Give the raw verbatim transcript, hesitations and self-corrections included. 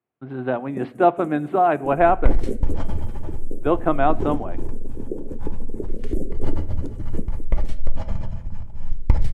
is that when you stuff them inside, what happens? They'll come out some way.